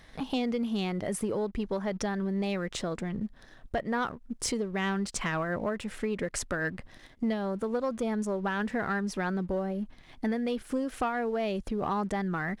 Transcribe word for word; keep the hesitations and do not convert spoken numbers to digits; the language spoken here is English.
hand in hand as the old people had done when they were children, but not to the Round Tower or to Friedrichsburg. No, the little damsel wound her arms round the boy, and then they flew far away through all Denmark.